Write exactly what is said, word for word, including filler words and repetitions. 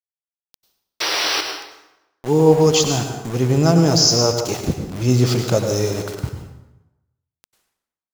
Облачно, временами осадки в виде фрикаделек.